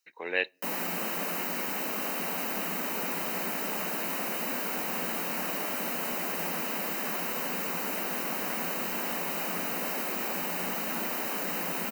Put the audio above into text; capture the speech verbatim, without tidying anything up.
Colette.